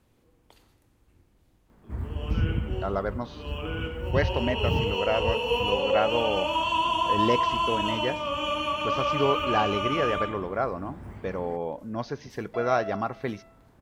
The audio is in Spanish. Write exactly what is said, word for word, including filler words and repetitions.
Al habernos puesto metas y logrado, logrado el éxito en ellas, pues ha sido la alegría de haberlo logrado, ¿no? Pero no sé si se le pueda llamar felicidad